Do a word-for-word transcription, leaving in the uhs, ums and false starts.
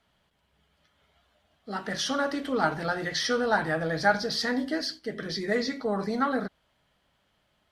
La persona titular de la direcció de l'àrea de les arts escèniques que presideix i coordina les